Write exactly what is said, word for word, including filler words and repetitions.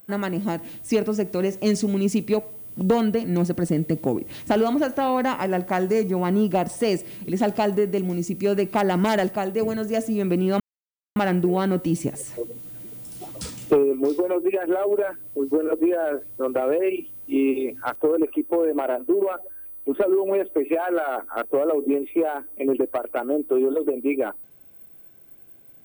a manejar ciertos sectores en su municipio donde no se presente COVID. Saludamos hasta ahora al alcalde Giovanni Garcés, él es alcalde del municipio de Calamar. Alcalde, buenos días y bienvenido a Marandúa Noticias. Eh, muy buenos días, Laura, muy buenos días, don David, y a todo el equipo de Marandúa. Un saludo muy especial a, a toda la audiencia en el departamento. Dios los bendiga.